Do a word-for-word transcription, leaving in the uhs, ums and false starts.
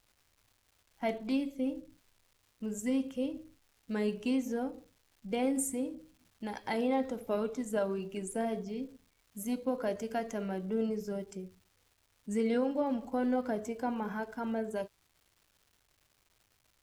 hadithi, muziki, maigizo, densi na aina tofauti za uigizaji zipo katika tamaduni zote. Ziliungwa mkono katika mahakama za